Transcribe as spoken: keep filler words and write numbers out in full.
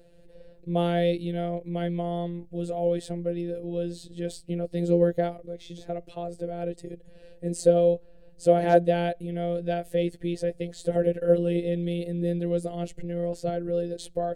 my, you know, my mom was always somebody that was just, you know, things will work out. Like, she just had a positive attitude. And so, so I had that, you know, that faith piece, I think, started early in me. And then there was the entrepreneurial side really that sparked